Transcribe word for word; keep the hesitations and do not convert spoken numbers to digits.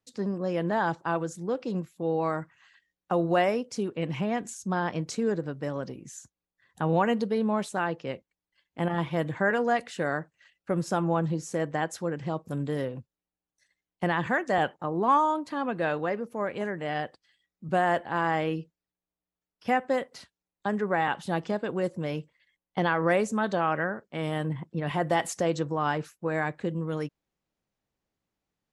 interestingly enough, I was looking for a way to enhance my intuitive abilities. I wanted to be more psychic, and I had heard a lecture from someone who said that's what it helped them do. And I heard that a long time ago, way before internet, but I kept it under wraps, and I kept it with me. And I raised my daughter and, you know, had that stage of life where I couldn't really